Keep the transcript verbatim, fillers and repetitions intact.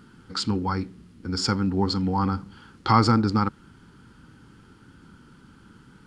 Snow White and the Seven Dwarfs and Moana. Tarzan does not